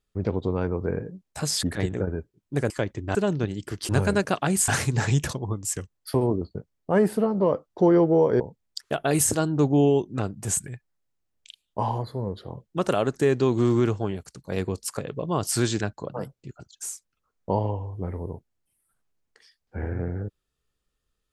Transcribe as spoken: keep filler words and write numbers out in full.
見たことないので、確かにね。なんか機会ってアイスランドに行く気、なかなかアイスランドないと思うんですよ。そうですね。アイスランドは公用語は、いや、アイスランド語なんですね。ああ、そうなんですか。まあ、ただある程度 Google 翻訳とか英語を使えば、まあ通じなくはないっていう感じです。ああ、なるほど。へえ。